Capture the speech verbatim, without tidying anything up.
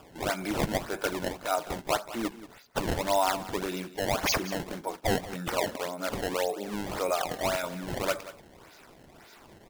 grandissima fetta di mercato. Infatti sono anche delle informazioni molto importanti in gioco, non è solo un'isola, ma è un'isola che